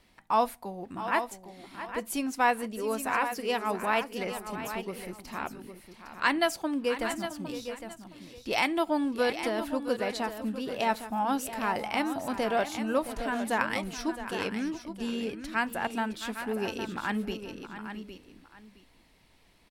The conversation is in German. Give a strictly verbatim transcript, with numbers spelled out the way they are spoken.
aufgehoben hat, beziehungsweise die U S A zu ihrer Whitelist hinzugefügt haben. Andersrum gilt das noch nicht. Die Änderung wird äh, Fluggesellschaften wie Air France, K L M und der deutschen Lufthansa einen Schub geben, die transatlantische Flüge eben anbieten.